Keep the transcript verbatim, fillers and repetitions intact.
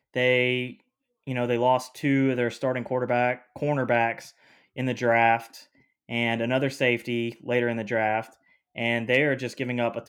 They, you know, they lost two of their starting quarterback cornerbacks in the draft and another safety later in the draft. And they are just giving up a